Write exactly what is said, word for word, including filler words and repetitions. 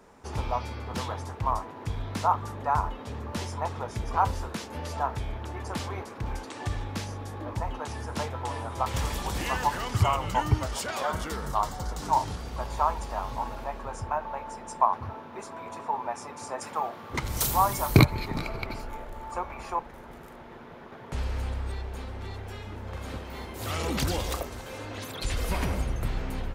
Mister Lucky for the rest of mine. But, Dad, this necklace is absolutely stunning. It's a really beautiful piece. The necklace is available in a luxury wooden mahogany style box with a very light at the top that shines down on the necklace and makes it sparkle. This beautiful message says it all. Supplies are very limited this year, so be sure. Round one.